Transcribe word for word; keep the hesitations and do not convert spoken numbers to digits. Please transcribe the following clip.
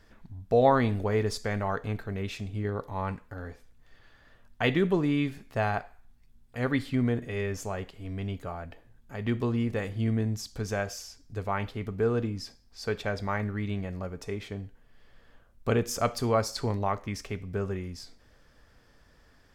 boring way to spend our incarnation here on earth. I do believe that every human is like a mini god. I do believe that humans possess divine capabilities such as mind reading and levitation, but it's up to us to unlock these capabilities.